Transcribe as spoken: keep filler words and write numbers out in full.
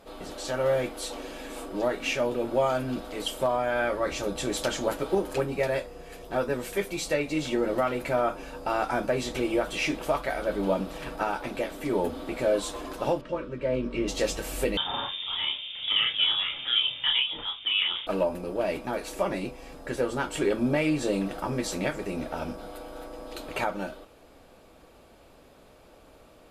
is accelerate. Right shoulder one is fire. Right shoulder two is special weapon. Oh, when you get it. Now there are fifty stages, you're in a rally car, uh, and basically you have to shoot the fuck out of everyone uh, and get fuel, because the whole point of the game is just to finish along the way. Now it's funny, because there was an absolutely amazing, I'm missing everything, um, the cabinet